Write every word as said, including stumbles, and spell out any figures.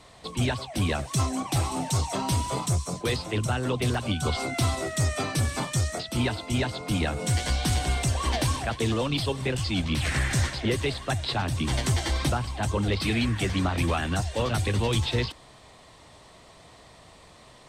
Spia spia. Questo è il ballo della Digos. Spia spia spia. Capelloni sovversivi. Siete spacciati. Basta con le siringhe di marijuana, ora per voi c'è